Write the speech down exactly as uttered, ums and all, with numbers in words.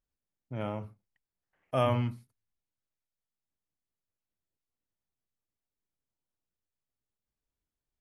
Ja. Ähm,